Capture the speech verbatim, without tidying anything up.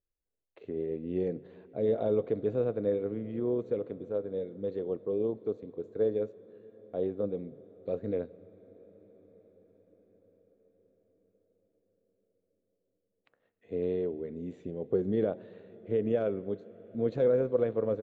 Qué bien. Ahí, a lo que empiezas a tener reviews, a lo que empiezas a tener, me llegó el producto, cinco estrellas, ahí es donde vas generando. Eh, buenísimo. Pues mira, genial. Much- muchas gracias por la información.